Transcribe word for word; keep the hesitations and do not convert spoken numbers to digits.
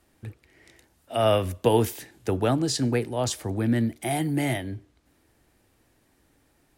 of both the wellness and weight loss for women and men